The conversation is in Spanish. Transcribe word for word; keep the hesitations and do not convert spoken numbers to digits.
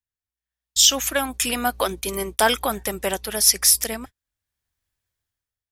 Sufre un clima continental con temperaturas extremas.